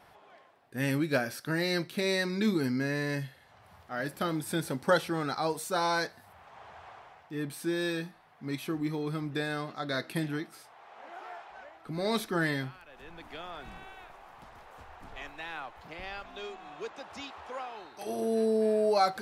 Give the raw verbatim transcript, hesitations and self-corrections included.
Dang, we got Scram Cam Newton, man. All right, it's time to send some pressure on the outside. Dibson, make sure we hold him down. I got Kendricks. Come on, Scram. In the gun. And now Cam Newton with the deep throw. Oh, I